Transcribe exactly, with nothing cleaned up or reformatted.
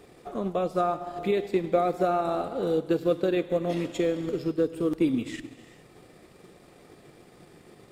în baza pieței, în baza dezvoltării economice în județul Timiș.